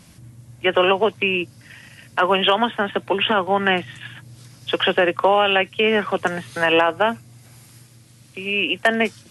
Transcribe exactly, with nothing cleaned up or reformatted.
για το λόγο ότι αγωνιζόμασταν σε πολλούς αγώνες στο εξωτερικό, αλλά και έρχονταν στην Ελλάδα. Ήταν